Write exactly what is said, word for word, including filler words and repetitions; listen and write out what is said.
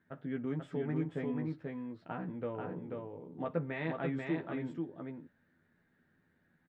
you're doing so many so many things, things and uh, and uh, मतलब मैं I used to I mean used to I mean